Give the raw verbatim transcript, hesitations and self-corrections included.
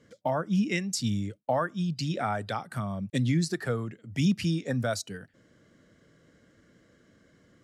R E N T R E D I dot com, and use the code B P Investor.